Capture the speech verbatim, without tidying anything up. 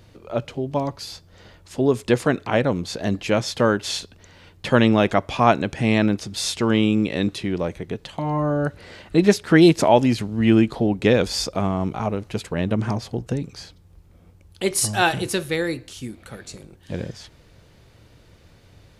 a toolbox full of different items and just starts turning like a pot and a pan and some string into like a guitar. And he just creates all these really cool gifts um, out of just random household things. It's uh, it's a very cute cartoon. It is.